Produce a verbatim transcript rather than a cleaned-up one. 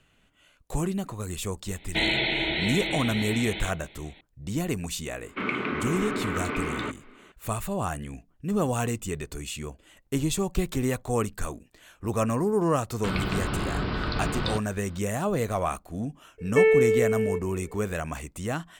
Korina kũgagĩcokia atĩrĩ, niĩ ona mĩeri ĩtandatũ ndiarĩ mũciare. Joy akiuga atĩrĩ, baba wanyu niwe warĩtie ndeto icio. Ĩgĩcoka kĩrĩa kori kau, rũgano rũrũ rũratũthomithia atĩa atĩ ona thengia ya wega waku no kũrĩgĩa na mũndũ ũrĩ kwethera mahĩtia